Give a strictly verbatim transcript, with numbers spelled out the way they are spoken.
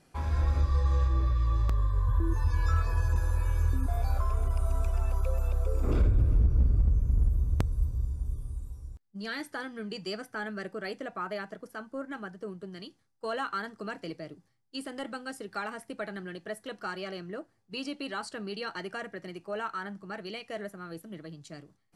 న్యాయస్థానం నుండి దేవస్థానం వరకు రైతుల పాదయాత్రకు సంపూర్ణ మద్దతు ఉంటుందని కోలా ఆనంద్ కుమార్ తెలిపారు. ఈ సందర్భంగా శ్రీకాళహస్తి పట్టణంలోని ప్రెస్ క్లబ్ కార్యాలయంలో బీజేపీ రాష్ట్ర మీడియా అధికార ప్రతినిధి కోలా ఆనంద్ కుమార్ విలేకరుల సమావేశం నిర్వహించారు.